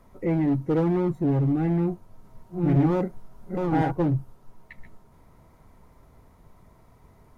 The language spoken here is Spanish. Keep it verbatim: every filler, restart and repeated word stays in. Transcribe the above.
en el trono su hermano menor Aragón.